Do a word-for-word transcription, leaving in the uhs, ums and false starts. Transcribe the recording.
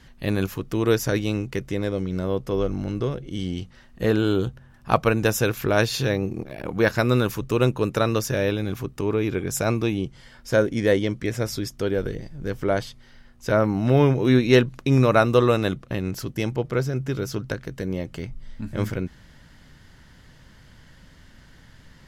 en el futuro es alguien que tiene dominado todo el mundo y él aprende a hacer Flash en, viajando en el futuro, encontrándose a él en el futuro y regresando y, o sea, y de ahí empieza su historia de, de Flash. O sea, muy, y él ignorándolo en el en su tiempo presente y resulta que tenía que uh-huh. enfrentar.